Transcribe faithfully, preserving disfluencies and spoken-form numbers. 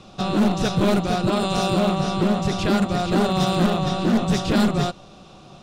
ز کربلا ز کربلا ز کربلا